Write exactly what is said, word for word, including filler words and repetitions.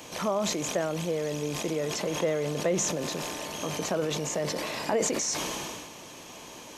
parties down here in the videotape area in the basement of, of the television centre. And it's ex